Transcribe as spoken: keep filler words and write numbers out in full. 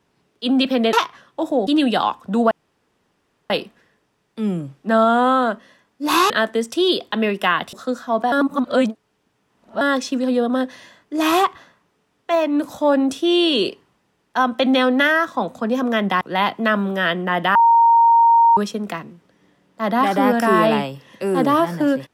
อินดิเพนเดนต์โอ้โหที่นิวยอร์กด้วยอืมเนอะและอาร์ติสต์ที่อเมริกาคือเขาแบบความเอ่ยว่าชีวิตเขาเยอะมากและเป็นคนที่เอ่อเป็นแนวหน้าของคนที่ทำงานดาและนำงานดาด้าด้วยเช่นกันดาด้าคืออะไรดาด้าคือ